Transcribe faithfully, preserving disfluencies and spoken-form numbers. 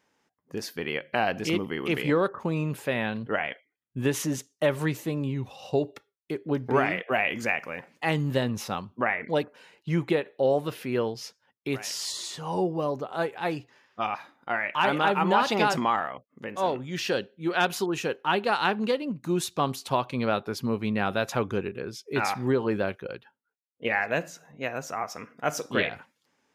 this video, uh, this it, movie would if be. If you're a Queen fan, right, this is everything you hope it would be. Right, right, exactly. And then some. Right. Like, you get all the feels. It's right. so well done. I, I uh, all right. I, I'm, I'm watching got, it tomorrow, Vincent. Oh, you should. You absolutely should. I got. I'm getting goosebumps talking about this movie now. That's how good it is. It's uh, really that good. Yeah, that's yeah, that's awesome. That's great. Yeah.